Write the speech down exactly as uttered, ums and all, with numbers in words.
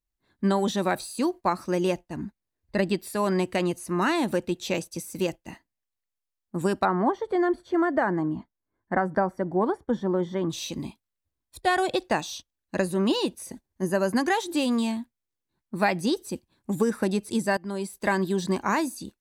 Но уже вовсю пахло летом. Традиционный конец мая в этой части света. «Вы поможете нам с чемоданами?» – раздался голос пожилой женщины. «Второй этаж. Разумеется, за вознаграждение». Водитель, выходец из одной из стран Южной Азии,